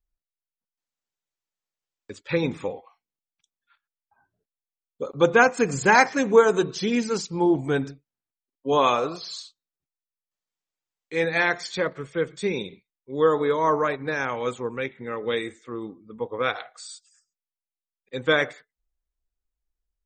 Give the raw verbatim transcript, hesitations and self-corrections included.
It's painful. But, but that's exactly where the Jesus movement was in Acts chapter fifteen, where we are right now as we're making our way through the book of Acts. In fact,